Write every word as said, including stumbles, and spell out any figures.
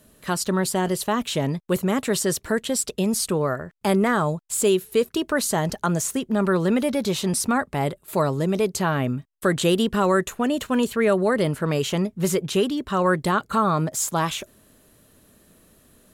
customer satisfaction with mattresses purchased in-store. And now, save fifty percent on the Sleep Number Limited Edition Smart Bed for a limited time. For J D Power twenty twenty-three award information, visit j d power dot com slash